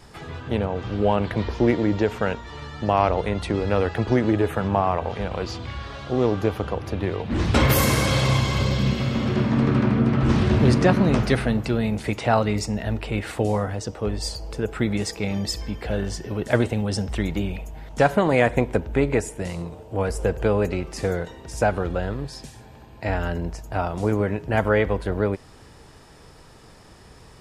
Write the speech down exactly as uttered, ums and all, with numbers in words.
you know, one completely different model into another completely different model, you know, is a little difficult to do. It was definitely different doing fatalities in M K four as opposed to the previous games because it was, everything was in three D. Definitely, I think the biggest thing was the ability to sever limbs, and um, we were never able to really